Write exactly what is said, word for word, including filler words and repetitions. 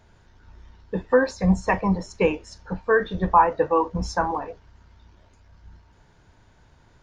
The First and Second Estates preferred to divide the vote in some way.